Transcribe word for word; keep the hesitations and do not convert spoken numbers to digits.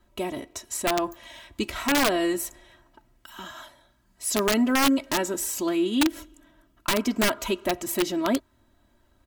get it. So because uh, surrendering as a slave, I did not take that decision lightly.